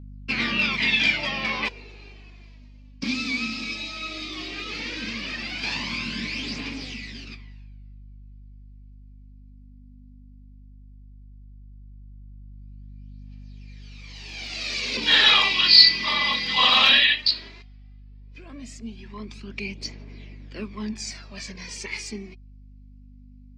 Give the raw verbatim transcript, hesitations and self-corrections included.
Promise me you won't forget there once was an assassin